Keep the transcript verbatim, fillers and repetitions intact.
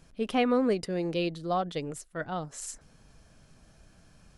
He came only to engage lodgings for us.